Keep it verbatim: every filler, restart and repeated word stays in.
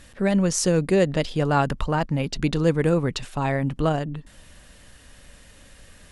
Heren was so good that he allowed the Palatinate to be delivered over to fire and blood.